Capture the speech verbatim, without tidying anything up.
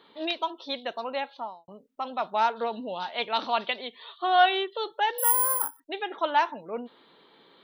นี่ต้องคิด เดี๋ยวต้องเรียกซ้อม ต้องแบบว่ารวมหัวเอกละครกันอีก เฮ้ย ตื่นเต้นน่ะ นี่เป็นคนแรกของรุ่น